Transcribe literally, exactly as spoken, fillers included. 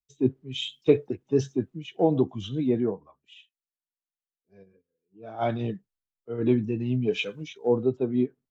etmiş, tek tek test etmiş, on dokuzunu geri yollamış. Eee, yani öyle bir deneyim yaşamış. Orada tabii